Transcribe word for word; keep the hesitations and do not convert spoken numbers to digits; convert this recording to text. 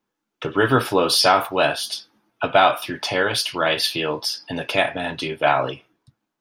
The river flows southwest about through terraced rice fields in the Kathmandu Valley.